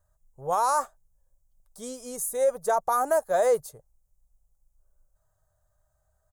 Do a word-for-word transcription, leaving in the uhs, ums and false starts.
वाह! की ई सेब जापानक अछि?